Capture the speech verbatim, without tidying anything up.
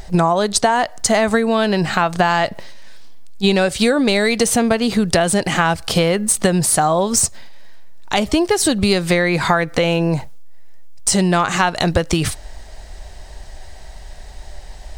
acknowledge that to everyone and have that, you know, if you're married to somebody who doesn't have kids themselves, I think this would be a very hard thing to not have empathy for.